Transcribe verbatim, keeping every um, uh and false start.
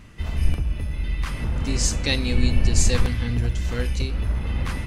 This Kanye with the seven hundred thirty.